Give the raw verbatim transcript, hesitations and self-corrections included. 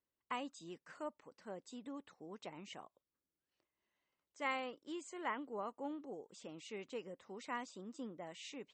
埃及科普特基督徒斩首。在伊斯兰国公布显示这个屠杀行径的视频